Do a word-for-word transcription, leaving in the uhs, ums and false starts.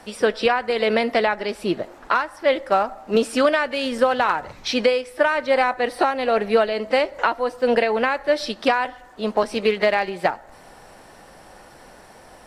disociat de elementele agresive. Astfel că misiunea de izolare și de extragere a persoanelor violente a fost îngreunată și chiar imposibil de realizat.